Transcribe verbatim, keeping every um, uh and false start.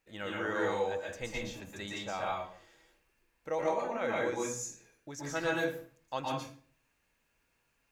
you know, you know real attention for detail. But what I want to know was, was kind of, entre-